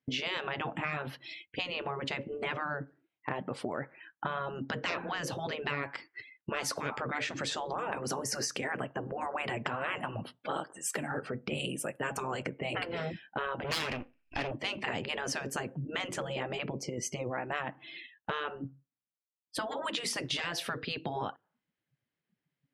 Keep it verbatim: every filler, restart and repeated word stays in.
gym. I don't have pain anymore, which I've never had before. Um, but that was holding back my squat progression for so long. I was always so scared. Like the more weight I got, I'm like, fuck, this is going to hurt for days. Like that's all I could think. Mm-hmm. Uh, but now I don't, I don't think that, you know, so it's like mentally I'm able to stay where I'm at. Um, so what would you suggest for people